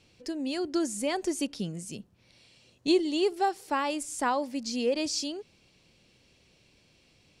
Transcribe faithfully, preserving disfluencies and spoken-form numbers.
oito mil duzentos e quinze. E Liva faz salve de Erechim